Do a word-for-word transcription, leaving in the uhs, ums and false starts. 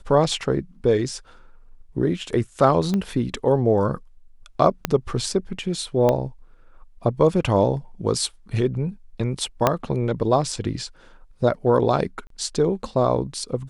prostrate base reached a thousand feet or more. Up the precipitous wall above it all was hidden in sparkling nebulosities that were like still clouds of